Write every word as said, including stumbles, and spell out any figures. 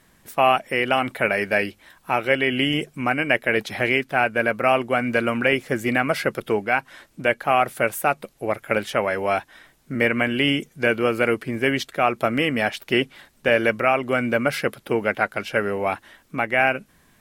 دفاع اعلان کړی دی. اغلی لی مننه کړې چې هغې ته د لیبرال ګوند د لومړۍ ښځینه مشرې په توګه د کار فرصت ورکړل شوی و. میرمن لی د دوه زره پنځه ویشت کال په می میاشت کې د لیبرال ګوند د مشرې په توګه ټاکل شوی و، مګر